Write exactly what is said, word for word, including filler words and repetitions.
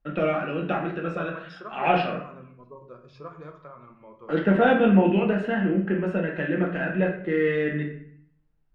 انت لو انت عملت مثلا اشرح لي اكتر عشرة. عن الموضوع ده، اشرح لي اكتر عن الموضوع انت ده. فاهم الموضوع ده سهل، ممكن مثلا اكلمك اقابلك، آه،